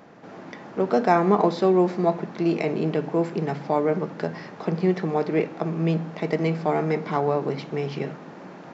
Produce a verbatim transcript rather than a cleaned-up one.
local governments also rose more quickly and in the growth in foreign workers continued to moderate amid tightening foreign manpower measures